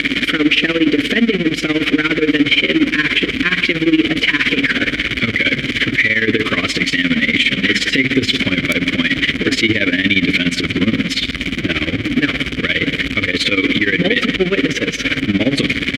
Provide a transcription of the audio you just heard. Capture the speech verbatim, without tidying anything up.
from Shelley defending himself rather than him act- actively attacking her. Okay, prepare the cross-examination. Let's take this point by point. Does he have any defensive wounds? No. No. Right. Okay, so you're admitting... Multiple witnesses. Multiple.